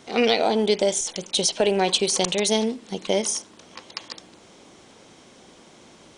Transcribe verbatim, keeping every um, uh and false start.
I'm going to go ahead and do this with just putting my two centers in, like this.